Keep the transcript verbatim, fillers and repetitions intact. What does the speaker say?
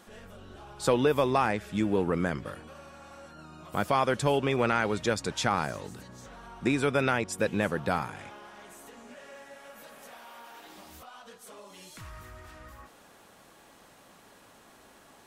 So live a life you will remember. My father told me when I was just a child, these are the nights that never die.